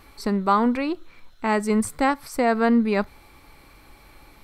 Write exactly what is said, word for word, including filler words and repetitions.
boundary, as in step seven we have